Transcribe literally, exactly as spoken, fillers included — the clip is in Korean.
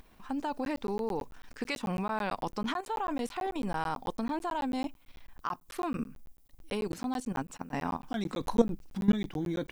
한다고 해도 그게 정말 어떤 한 사람의 삶이나 어떤 한 사람의 아픔에 우선하진 않잖아요. 아니, 그러니까 그건 분명히 동의가